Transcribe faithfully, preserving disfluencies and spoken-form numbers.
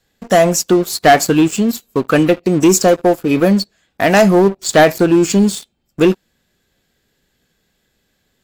Thanks to Stat Solutions for conducting this type of events, and I hope Stat Solutions will